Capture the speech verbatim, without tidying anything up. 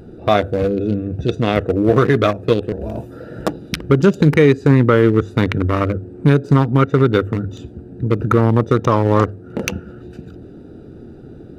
H I F As and just not have to worry about filter well. But just in case anybody was thinking about it, it's not much of a difference, but the grommets are taller.